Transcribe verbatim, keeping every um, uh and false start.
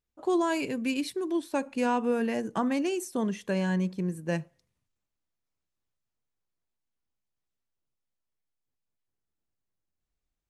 Kolay bir iş mi bulsak ya böyle? Ameleyiz sonuçta yani ikimiz de.